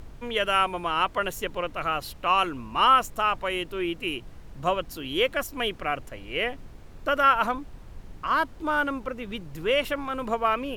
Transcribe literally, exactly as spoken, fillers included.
यदा मम आपणस्य पुरतः स्टाल् मा स्थापयतु इति भवत्सु एकस्मै प्रार्थये तदा अहम् आत्मानं प्रति विद्वेषम् अनुभवामि।